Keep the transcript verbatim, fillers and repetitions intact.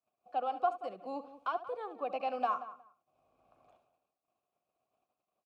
කරුවන් පස් දෙනෙකු අත්අඩංගුවට ගැනුණා.